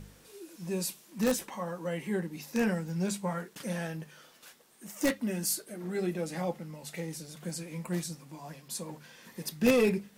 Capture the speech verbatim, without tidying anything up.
this this part right here to be thinner than this part, and thickness really does help in most cases because it increases the volume. So it's big,